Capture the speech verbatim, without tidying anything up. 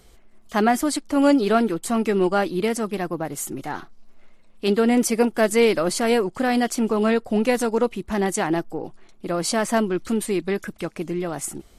다만 소식통은 이런 요청 규모가 이례적이라고 말했습니다. 인도는 지금까지 러시아의 우크라이나 침공을 공개적으로 비판하지 않았고 러시아산 물품 수입을 급격히 늘려왔습니다.